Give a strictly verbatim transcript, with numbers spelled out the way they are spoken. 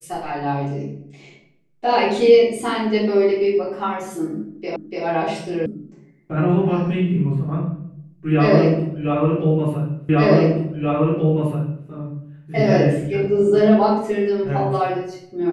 severlerdi. Belki sen de böyle bir bakarsın, bir araştırırsın. Ben ona bakmaya gideyim o zaman. Rüyalar Evet, rüyalar olmasa. Rüyalar evet, rüyalar olmasa. Tamam. Ziya evet. yaşayacağım. Yıldızlara baktırdım, Evet. fallar da çıkmıyor.